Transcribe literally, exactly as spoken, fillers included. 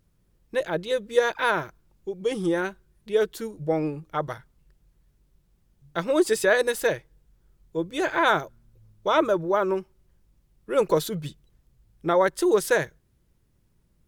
ne adeɛ biara a wobehia de atu bɔn aba. Ɛho nhyehyɛe ne sɛ, obiara a wammaboa no renkɔ so bi, na wɔte wo sɛ